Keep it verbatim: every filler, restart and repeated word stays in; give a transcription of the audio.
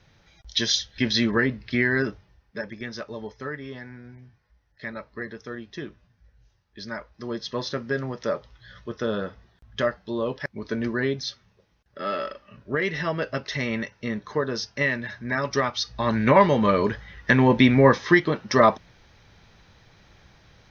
just gives you raid gear that begins at level thirty and can upgrade to thirty-two. Isn't that the way it's supposed to have been with the with the Dark Below with the new raids? Uh, raid helmet obtained in Korda's End now drops on normal mode and will be more frequent drop.